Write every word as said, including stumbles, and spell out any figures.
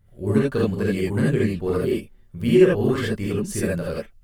ஒழுக்கம் முதலிய குணங்களில் போலவே வீர பௌருஷத்திலும் சிறந்தவர்.